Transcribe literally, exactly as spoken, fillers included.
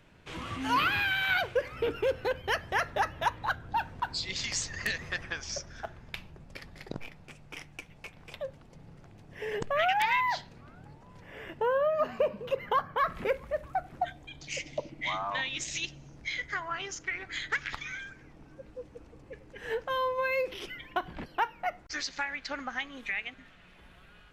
Jesus. Oh my god. Wow. Now you see how I scream. Oh my god. There's a fiery totem behind you, Dragon.